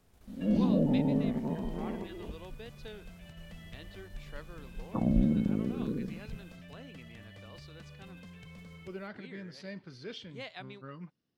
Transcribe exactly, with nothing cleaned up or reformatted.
Well, maybe they brought him in a little bit to enter Trevor Lawrence. I don't know, because he hasn't been playing in the N F L, so that's kind of Well, they're not going to be in the same position. Yeah, I mean, room.